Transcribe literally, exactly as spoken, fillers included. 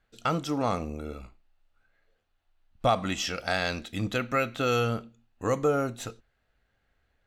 Andrew Lang, publisher and interpreter Robert